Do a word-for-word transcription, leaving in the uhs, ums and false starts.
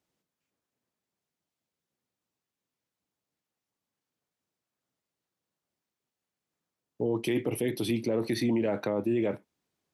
Ok, perfecto, sí, claro que sí. Mira, acabas de llegar.